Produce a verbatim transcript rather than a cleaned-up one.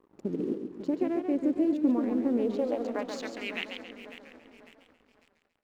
Check out our Facebook page for more information and to register for the event.